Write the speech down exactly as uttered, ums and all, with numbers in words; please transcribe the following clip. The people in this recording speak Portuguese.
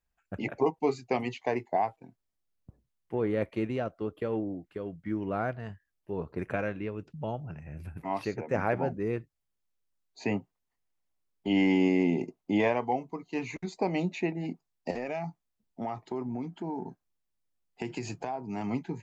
E propositalmente caricata. Pô, e aquele ator que é o, que é o Bill lá, né? Pô, aquele cara ali é muito bom, mano. Chega Nossa, a é ter muito raiva bom. dele. Sim. E, e era bom porque justamente ele era um ator muito requisitado, né? Muito